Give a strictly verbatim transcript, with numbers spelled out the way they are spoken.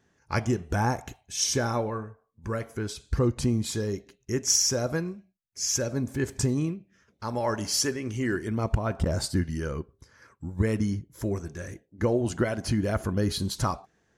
I get back, shower, breakfast, protein shake. It's seven, seven fifteen. I'm already sitting here in my podcast studio, ready for the day. Goals, gratitude, affirmations, top